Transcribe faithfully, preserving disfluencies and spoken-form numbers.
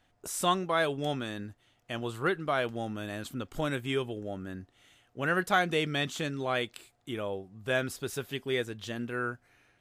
sung by a woman and was written by a woman and it's from the point of view of a woman, whenever time they mention, like, you know, them specifically as a gender,